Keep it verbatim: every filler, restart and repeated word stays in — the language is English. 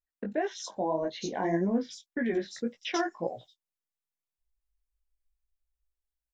The best quality iron was produced with charcoal.